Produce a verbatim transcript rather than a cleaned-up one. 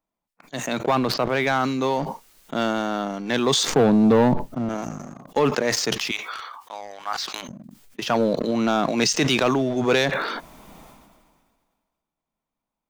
eh, quando sta pregando, eh, nello sfondo, eh, oltre a esserci una, diciamo, un- un'estetica lugubre,